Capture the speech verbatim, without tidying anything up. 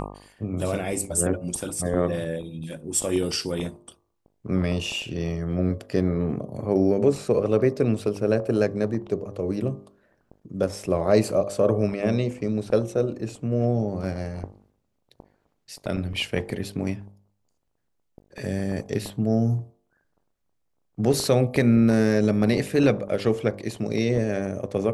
لو انا عايز مسلسلات. مثلا مسلسل رياضة. آه، قصير شويه. مش ممكن. هو بص، أغلبية المسلسلات الأجنبي بتبقى طويلة، بس لو عايز أقصرهم يعني في مسلسل اسمه آه، استنى مش فاكر اسمه ايه. آه اسمه، بص ممكن آه، لما نقفل أبقى أشوف لك اسمه ايه، آه، أتذكر